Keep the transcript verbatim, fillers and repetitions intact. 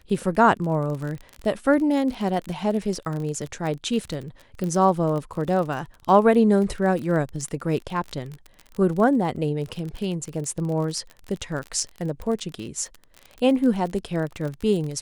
He forgot, moreover, that Ferdinand had at the head of his armies a tried chieftain, Gonzalvo of Cordova, already known throughout Europe as the Great Captain, who had won that name in campaigns against the Moors, the Turks, and the Portuguese, and who had the character of being his